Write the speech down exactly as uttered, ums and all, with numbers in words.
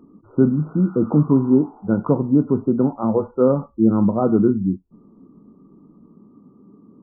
Celui-ci est composé d'un cordier possédant un ressort et un bras de levier.